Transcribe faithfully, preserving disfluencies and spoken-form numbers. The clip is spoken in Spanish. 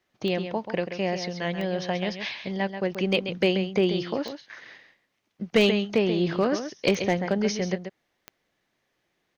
tiempo, creo que hace un año, dos años, en la cual tiene veinte hijos. veinte hijos, está en condición de